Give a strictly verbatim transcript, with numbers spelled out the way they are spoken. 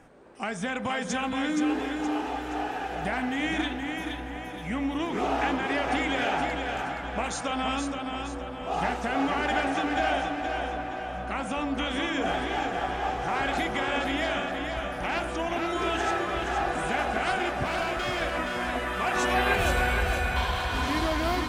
Azerbaycan'ın demir yumruk emeliyatıyla başlanan Vətən müharibəsində kazandığı tarihi qələbəyə həsr olunmuş zəfər paradı başladı. Bir ölüm,